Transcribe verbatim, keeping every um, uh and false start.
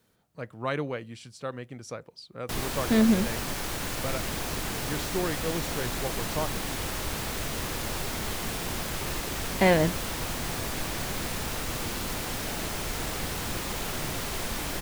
Like right away, you should start making disciples. That's what we're talking mm-hmm. about today. But uh, your story illustrates what we're talking about. Evet.